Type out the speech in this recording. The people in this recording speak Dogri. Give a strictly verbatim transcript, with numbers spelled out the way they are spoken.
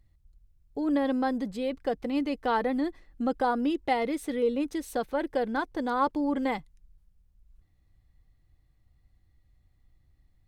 हुनरमंद जेबकतरें दे कारण मकामी पेरिस रेलें च सफर करना तनाऽपूर्ण ऐ।